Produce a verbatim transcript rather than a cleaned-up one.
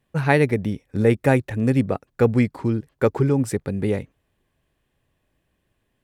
ꯍꯥꯏꯔꯒꯗꯤ ꯂꯩꯀꯥꯏ ꯊꯪꯅꯔꯤꯕ ꯀꯕꯨꯏ ꯈꯨꯜ ꯀꯈꯨꯂꯣꯡꯁꯦ ꯄꯟꯕ ꯌꯥꯏ꯫